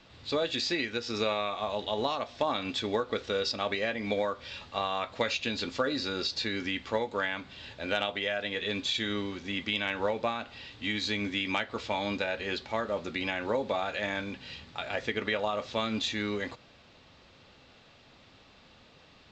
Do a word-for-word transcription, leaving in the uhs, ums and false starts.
So as you see, this is a, a, a lot of fun to work with this, and I'll be adding more uh, questions and phrases to the program, and then I'll be adding it into the B nine robot using the microphone that is part of the B nine robot, and I, I think it'll be a lot of fun to